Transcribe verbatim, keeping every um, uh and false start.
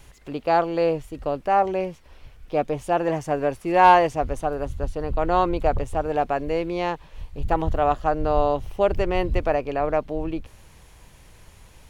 explicarles y contarles que a pesar de las adversidades, a pesar de la situación económica, a pesar de la pandemia, estamos trabajando fuertemente para que la obra pública